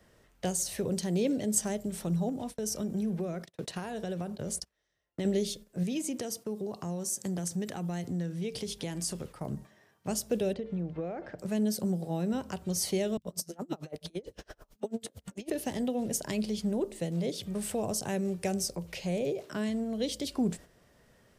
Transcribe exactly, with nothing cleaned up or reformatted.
das für Unternehmen in Zeiten von Homeoffice und New Work total relevant ist. Nämlich, wie sieht das Büro aus, in das Mitarbeitende wirklich gern zurückkommen? Was bedeutet New Work, wenn es um Räume, Atmosphäre und Zusammenarbeit geht? Und wie viel Veränderung ist eigentlich notwendig, bevor aus einem ganz okay ein richtig gut wird?